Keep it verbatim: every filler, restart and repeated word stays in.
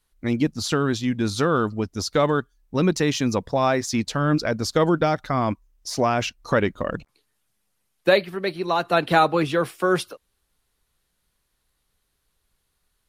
and get the service you deserve with Discover. Limitations apply. See terms at discover.com slash credit card. Thank you for making Locked On Cowboys your first